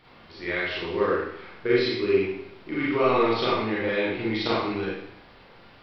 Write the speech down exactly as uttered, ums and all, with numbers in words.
is the actual word. Basically, you would dwell on something in your head, and it can be something that